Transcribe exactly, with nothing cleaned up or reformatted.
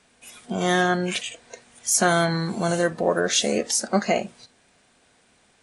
and some one of their border shapes. Okay.